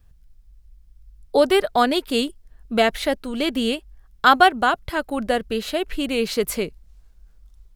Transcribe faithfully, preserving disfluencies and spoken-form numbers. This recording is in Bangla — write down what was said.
ওদের অনেকেই ব্যবসা তুলে দিয়ে আবার বাপঠাকুর্দার পেশায় ফিরে এসেছে।